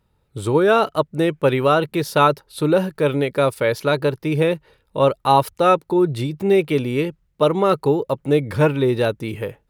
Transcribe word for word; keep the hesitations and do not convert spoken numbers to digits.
ज़ोया अपने परिवार के साथ सुलह करने का फैसला करती है और आफ़ताब को जीतने के लिए परमा को अपने घर ले जाती है।